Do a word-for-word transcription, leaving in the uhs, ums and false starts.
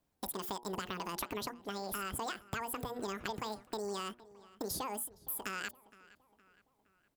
it's going to fit in the background of a truck commercial. Nice. Uh, so yeah, that was something, you know, I didn't play any, uh, any shows uh,